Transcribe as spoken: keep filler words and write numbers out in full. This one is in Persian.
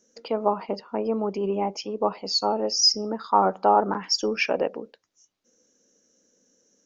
که واحدهای مدیریتی با حصار سیم خاردار محصور شده بود.